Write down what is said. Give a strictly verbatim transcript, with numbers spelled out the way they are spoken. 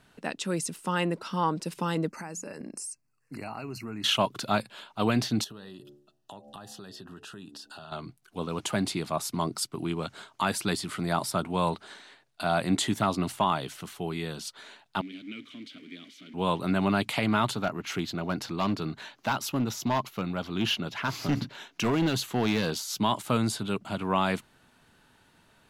that choice to find the calm, to find the presence. Yeah, I was really shocked. I, I went into a isolated retreat. Um, well, there were twenty of us monks, but we were isolated from the outside world uh, in two thousand five for four years. And we had no contact with the outside world. And then when I came out of that retreat and I went to London, that's when the smartphone revolution had happened. During those four years, smartphones had, had arrived.